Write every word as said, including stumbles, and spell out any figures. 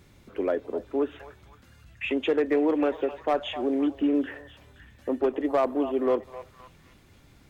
Tu l-ai propus și în cele din urmă să-ți faci un meeting împotriva abuzurilor